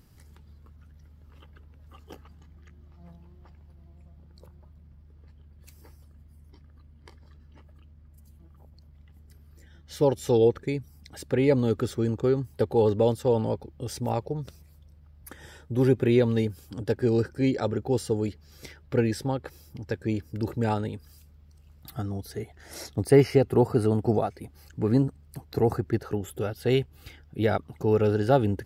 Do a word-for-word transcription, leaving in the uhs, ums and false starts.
Сорт солодкий, з приємною кислинкою, такого збалансованого смаку. Дуже приємний такий легкий абрикосовий присмак, такий духмяний. А ну цей, ну цей ще трохи зеленкуватий, бо він трохи підхрустує. А цей, я коли розрізав, він